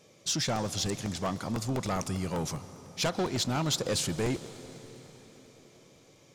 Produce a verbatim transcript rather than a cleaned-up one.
Sociale Verzekeringsbank aan het woord laten hierover. Jacco is namens de S V B